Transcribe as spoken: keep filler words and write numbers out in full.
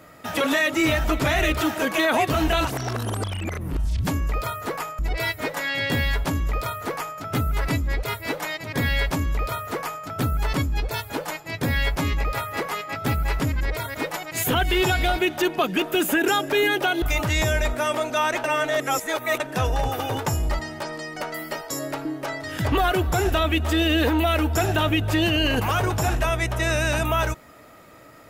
चले जी दोपहर चुक के हो बंदा साडी रगां विच भगत शराबियां दा किंज अणका वंगार कराने रस्यो के खाऊ मारू कंधा विच मारू कंधा विच मारू कंधा विच मारू